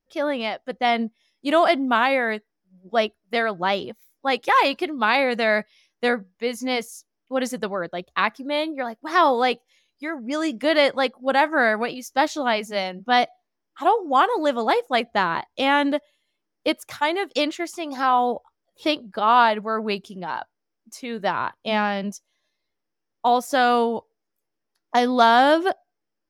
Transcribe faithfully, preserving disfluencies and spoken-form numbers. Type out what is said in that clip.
killing it, but then you don't admire like their life. Like, yeah, you can admire their their business, what is it, the word, like acumen? You're like, wow, like you're really good at like whatever, what you specialize in. But I don't want to live a life like that. And it's kind of interesting how, thank God, we're waking up to that. And also, I love